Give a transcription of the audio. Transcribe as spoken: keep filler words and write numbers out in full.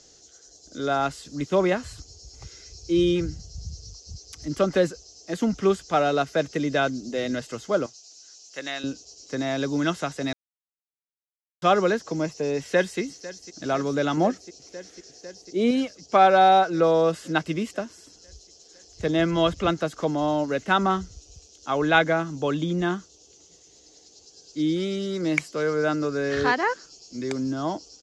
las rizobias, y entonces es un plus para la fertilidad de nuestro suelo, tener, tener leguminosas en el árboles como este cercis, el árbol del amor. Y para los nativistas tenemos plantas como retama, aulaga, bolina, y me estoy olvidando de... ¿Jara? De un no.